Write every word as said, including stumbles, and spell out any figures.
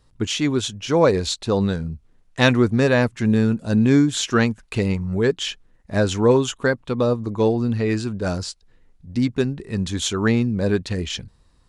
but she was joyous till noon. And with mid-afternoon a new strength came, which, as rose crept above the golden haze of dust, deepened into serene meditation.